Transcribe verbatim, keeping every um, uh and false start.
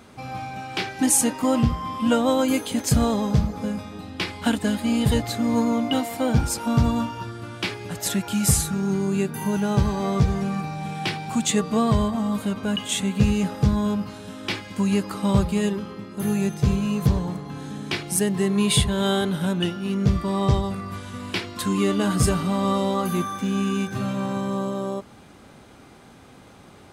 مثل گل لای کتابه، هر دقیقه تو نفس ها عطر گیسوی گلابه، کوچه باغ بچگی هم، بوی کاگل روی دیوار، زنده میشن همه این بار توی لحظه های دیدار.